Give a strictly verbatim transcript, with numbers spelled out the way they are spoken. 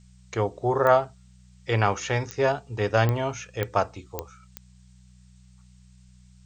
que ocurra en ausencia de daños hepáticos.